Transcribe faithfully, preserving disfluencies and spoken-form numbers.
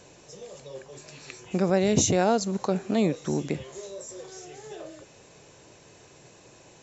говорящая азбука на ютубе